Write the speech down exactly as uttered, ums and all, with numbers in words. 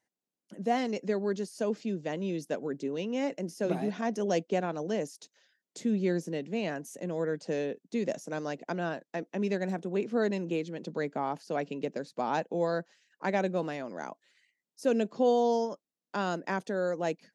then there were just so few venues that were doing it. And so right. you had to like get on a list two years in advance in order to do this. And I'm like, I'm not, I'm, I'm either going to have to wait for an engagement to break off so I can get their spot, or I got to go my own route. So Nicole, um, after like